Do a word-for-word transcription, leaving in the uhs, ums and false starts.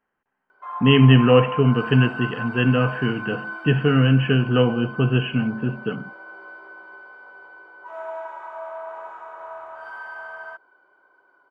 Neben dem Leuchtturm befindet sich ein Sender für das Differential Global Positioning System.